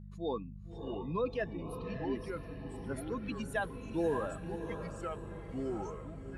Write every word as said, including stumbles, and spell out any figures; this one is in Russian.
Фон. Nokia тридцать три за сто пятьдесят долларов.